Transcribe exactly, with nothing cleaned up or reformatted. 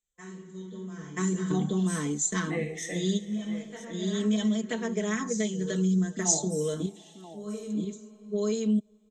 Carne voltou mais, sabe? É, e, e minha mãe estava grávida ainda da minha irmã caçula. E foi